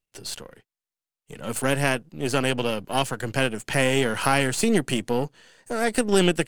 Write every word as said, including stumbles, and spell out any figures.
the story. You know, if Red Hat is unable to offer competitive pay or hire senior people, that could limit the